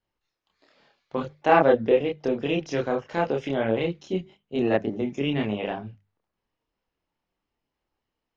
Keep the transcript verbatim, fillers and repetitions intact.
Portava il berretto grigio calcato fino alle orecchie e la pellegrina nera.